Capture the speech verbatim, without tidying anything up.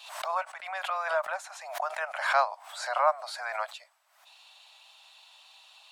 Todo el perímetro de la plaza se encuentra enrejado, cerrándose de noche.